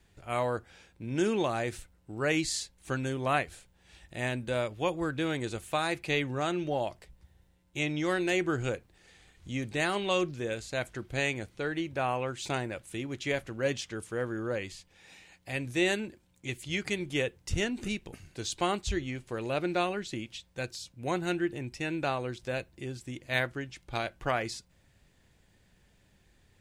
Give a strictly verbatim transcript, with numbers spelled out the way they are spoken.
our New Life Race for New Life. And uh, what we're doing is a five K run walk in your neighborhood. You download this after paying a thirty dollars sign-up fee, which you have to register for every race. And then if you can get ten people to sponsor you for eleven dollars each, that's one hundred ten dollars. That is the average pi- price.